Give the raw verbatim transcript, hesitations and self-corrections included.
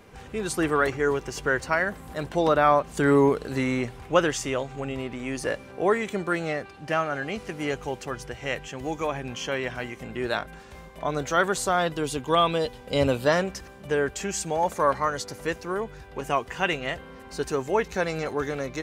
You can just leave it right here with the spare tire and pull it out through the weather seal when you need to use it. Or you can bring it down underneath the vehicle towards the hitch, and we'll go ahead and show you how you can do that. On the driver's side, there's a grommet and a vent. They're too small for our harness to fit through without cutting it. So to avoid cutting it, we're gonna get